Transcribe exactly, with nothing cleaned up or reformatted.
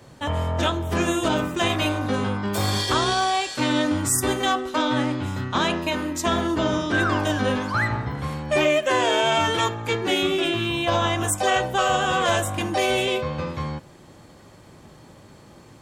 Jump through a flaming hoop. I can swing up high. I can tumble loop-de-loop. Hey there, look at me. I'm as clever as can be.